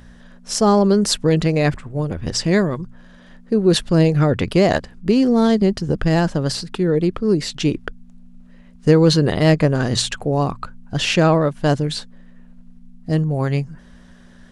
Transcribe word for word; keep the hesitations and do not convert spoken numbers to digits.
Solomon, sprinting after one of his harem, who was playing hard to get, beelined into the path of a security police jeep. There was an agonized squawk, a shower of feathers, and mourning.